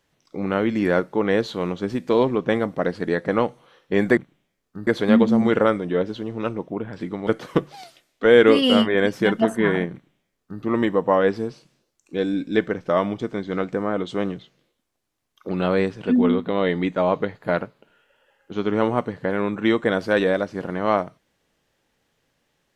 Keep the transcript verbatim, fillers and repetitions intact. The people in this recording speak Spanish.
una habilidad con eso. No sé si todos lo tengan, parecería que no. Hay gente que sueña cosas muy Ujú. random. Yo a veces sueño unas locuras así como esto. Pero Sí, también es me ha cierto que, pasado. por ejemplo, mi papá a veces, él le prestaba mucha atención al tema de los sueños. Una vez recuerdo Ujú. que me había invitado a pescar. Nosotros íbamos a pescar en un río que nace allá de la Sierra Nevada.